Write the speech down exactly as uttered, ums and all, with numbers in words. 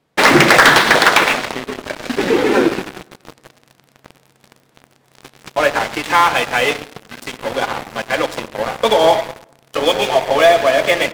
我哋彈吉他係睇五線譜嘅嚇，唔係睇六線譜啦。不過我做嗰本樂譜咧，為咗驚你唔